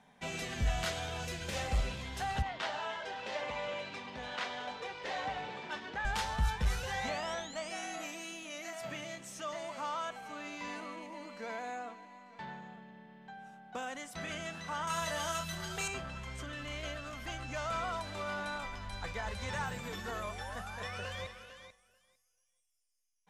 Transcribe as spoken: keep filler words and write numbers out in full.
But it's been harder for me to live in your world. I gotta get out of here, girl.